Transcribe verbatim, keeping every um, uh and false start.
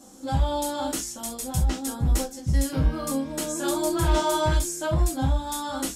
lost, so lost, don't know what to do. So lost, so lost.